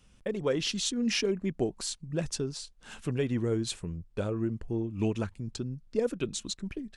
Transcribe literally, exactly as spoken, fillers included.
Anyway, she soon showed me books, letters, from Lady Rose, from Dalrymple, Lord Lackington. The evidence was complete.